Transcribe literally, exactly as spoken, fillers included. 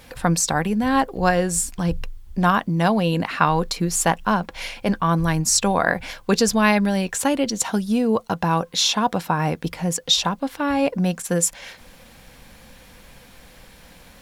from starting that was like not knowing how to set up an online store, which is why I'm really excited to tell you about Shopify, because Shopify makes this